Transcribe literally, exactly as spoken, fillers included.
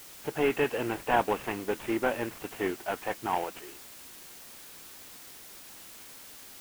participated in establishing the Chiba Institute of Technology.